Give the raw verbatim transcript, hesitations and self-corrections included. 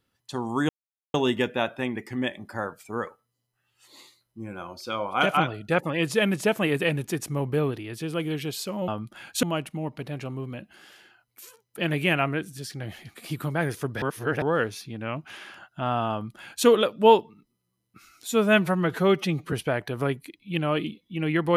to really get that thing to commit and curve through. You know, so definitely, I, I, definitely, it's and it's definitely and it's it's mobility. It's just like there's just so um, so much more potential movement. And again, I'm just gonna keep going back to this for better for worse. You know, um, so well, so then from a coaching perspective, like you know, you know, your boy.